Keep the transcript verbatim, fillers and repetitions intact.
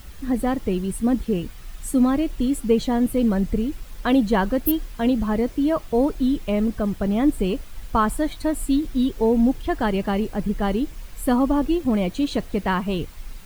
हजार तेवीस मध्ये सुमारे तीस देशांचे मंत्री आणि जागतिक आणि भारतीय ओ ई एम कंपन्यांचे पासष्ट सी ई ओ मुख्य कार्यकारी अधिकारी सहभागी होण्याची शक्यता आहे.